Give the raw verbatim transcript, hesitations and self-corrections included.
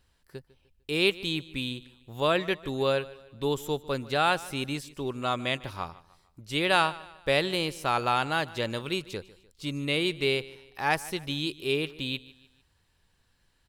ATP world tour दो सौ पंजाह् सीरीज़ टूर्नामेंट हा जेह्‌ड़ा पैह्‌लें सालाना जनवरी च चेन्नई दे एसडीएटी